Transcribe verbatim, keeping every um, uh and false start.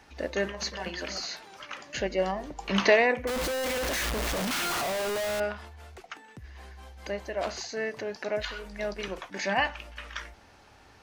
To, to je moc malý zas. Předělám. Interiér byl to je trošku to, ale tady teda asi to vypadá, že by mělo být dobře.